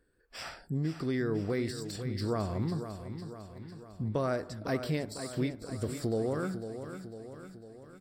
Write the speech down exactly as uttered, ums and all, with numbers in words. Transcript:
nuclear waste drum, but I can't sweep the floor.